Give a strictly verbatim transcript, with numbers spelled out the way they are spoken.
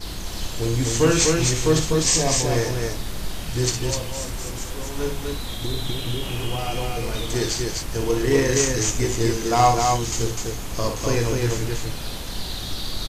When you first, when you first put sample in, this, this, wide open like this, and what it is, is getting it loud to uh, play it on different.